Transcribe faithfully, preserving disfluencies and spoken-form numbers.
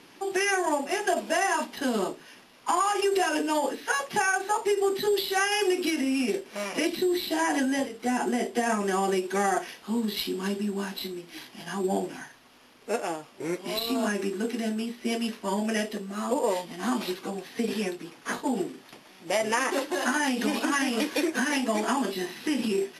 bedroom, in the bathtub. All you gotta know, sometimes some people too shy to get in here. Mm. They too shy to let it down, let down all they guard. Oh, she might be watching me, and I want her. Uh-uh. And she might be looking at me, seeing me foaming at the mouth, uh-uh. and I'm just gonna sit here and be cool. That not. I ain't gonna, I ain't, I ain't gonna, I'm gonna just sit here